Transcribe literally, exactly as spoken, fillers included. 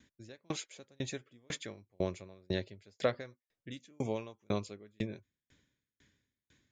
"Z jakąż przeto niecierpliwością, połączoną z niejakim przestrachem, liczył wolno płynące godziny."